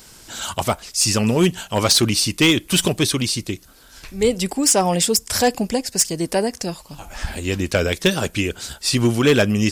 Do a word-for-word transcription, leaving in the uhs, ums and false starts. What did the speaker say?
Enfin, s'ils en ont une, on va solliciter tout ce qu'on peut solliciter. Mais du coup, ça rend les choses très complexes parce qu'il y a des tas d'acteurs, quoi. Il y a des tas d'acteurs, et puis, si vous voulez, l'administration